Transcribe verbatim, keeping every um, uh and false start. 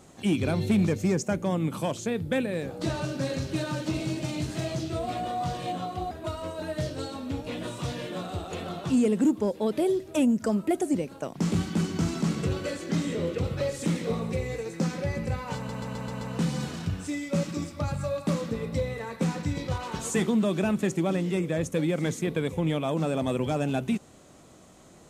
Y gran fin de fiesta con José Vélez. Y el grupo Hotel en completo directo. Segundo gran festival en Lleida este viernes siete de junio a la una de la madrugada en la